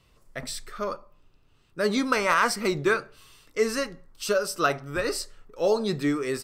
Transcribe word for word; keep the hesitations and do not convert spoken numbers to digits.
Xcode. Now you may ask, hey Đức, is it just like this? All you do is